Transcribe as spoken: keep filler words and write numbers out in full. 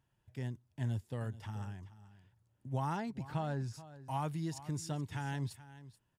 and a third time. Why? Because obvious can sometimes